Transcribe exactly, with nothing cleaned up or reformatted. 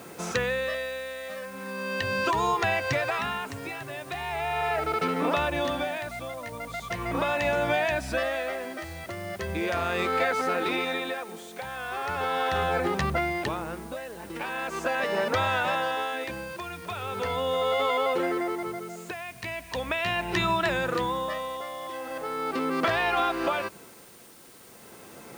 Sé, tú me quedaste a deber varios besos, varias veces, y hay que salirle a buscar cuando en la casa ya no hay. Por favor, sé que cometí un error, pero a falta